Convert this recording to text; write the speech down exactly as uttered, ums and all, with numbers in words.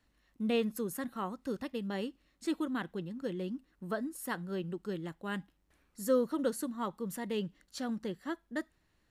Nên dù gian khó thử thách đến mấy, trên khuôn mặt của những người lính vẫn rạng ngời nụ cười lạc quan. Dù không được sum họp cùng gia đình trong thời khắc đất